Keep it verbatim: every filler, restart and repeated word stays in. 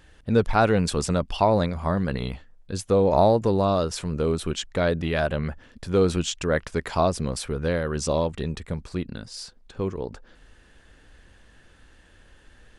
and the patterns was an appalling harmony, as though all the laws from those which guide the atom to those which direct the cosmos were there resolved into completeness, totaled.